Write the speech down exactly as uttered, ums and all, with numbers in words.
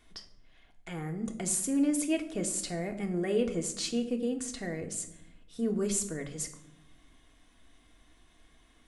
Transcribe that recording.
And as soon as he had kissed her and laid his cheek against hers, he whispered his